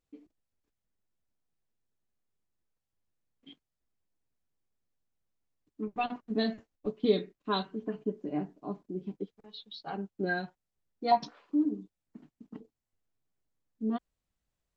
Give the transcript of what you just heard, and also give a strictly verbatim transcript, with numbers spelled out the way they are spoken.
Was West? Okay, krass. Ich dachte jetzt zuerst Osten. Ich habe dich falsch verstanden. Ne? Ja, cool.